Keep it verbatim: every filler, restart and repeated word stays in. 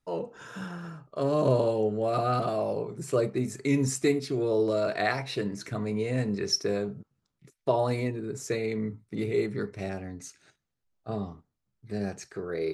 Oh, oh, wow. It's like these instinctual uh, actions coming in, just uh, falling into the same behavior patterns. Oh, that's great.